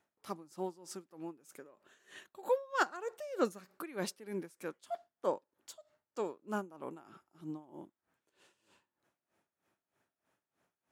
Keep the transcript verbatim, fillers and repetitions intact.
多分想像すると思うんですけど、ここもまあある程度ざっくりはしてるんですけど、ちょっとちょっとなんだろうな、あの